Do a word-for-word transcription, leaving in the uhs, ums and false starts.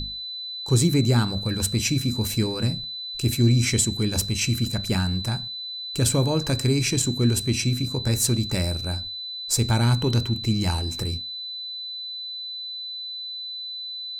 Così vediamo quello specifico fiore che fiorisce su quella specifica pianta, che a sua volta cresce su quello specifico pezzo di terra, separato da tutti gli altri.